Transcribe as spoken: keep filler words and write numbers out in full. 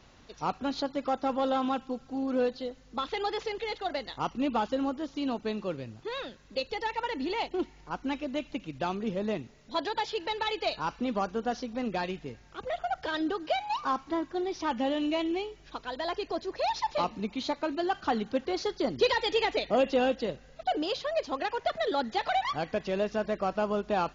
আপনার সাথে কথা বলা আমার পুকুর হয়েছে। বাসের মধ্যে সিন ক্রিয়েট করবেন না। আপনি বাসের মধ্যে সিন ওপেন করবেন না। হুম, দেখতে তো একেবারে ভিলে। আপনাকে দেখতে কি দামড়ি হেলেন। ভদ্রতা শিখবেন বাড়িতে। আপনি ভদ্রতা শিখবেন গাড়িতে। আপনার কোনো কাণ্ডজ্ঞান নেই। আপনার কোনো সাধারণ জ্ঞান নেই। সকালবেলা কি কচু খেয়ে এসেছেন? আপনি কি সকালবেলা খালি পেটে এসেছেন? ঠিক আছে ঠিক আছে, হয়েছে হয়েছে। একটা মেয়ের সঙ্গে ঝগড়া করতে আপনার লজ্জা করে না? একটা ছেলের সাথে কথা বলতে